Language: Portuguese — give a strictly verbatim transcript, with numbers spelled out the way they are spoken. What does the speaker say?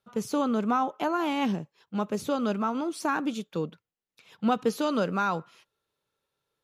pessoa normal, ela erra. Uma pessoa normal não sabe de tudo. Uma pessoa normal